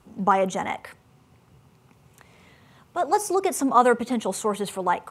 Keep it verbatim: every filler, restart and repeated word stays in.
biogenic. But let's look at some other potential sources for light